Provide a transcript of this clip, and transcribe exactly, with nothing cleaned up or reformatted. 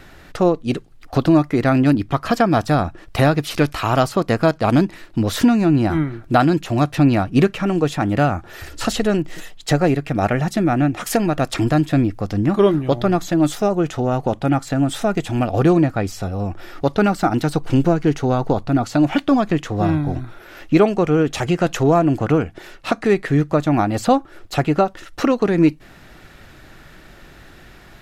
또 고등학교 일 학년 입학하자마자 대학 입시를 다 알아서 내가 나는 뭐 수능형이야. 음. 나는 종합형이야. 이렇게 하는 것이 아니라 사실은 제가 이렇게 말을 하지만은 학생마다 장단점이 있거든요. 그럼요. 어떤 학생은 수학을 좋아하고 어떤 학생은 수학이 정말 어려운 애가 있어요. 어떤 학생 앉아서 공부하길 좋아하고 어떤 학생은 활동하길 좋아하고 음. 이런 거를 자기가 좋아하는 거를 학교의 교육과정 안에서 자기가 프로그램이